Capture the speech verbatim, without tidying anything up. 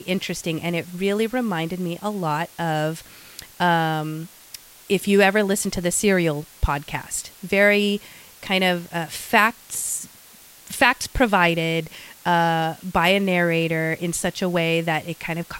interesting. And it really reminded me a lot of, um, if you ever listen to the Serial podcast, very kind of uh, facts, facts provided uh, by a narrator in such a way that it kind of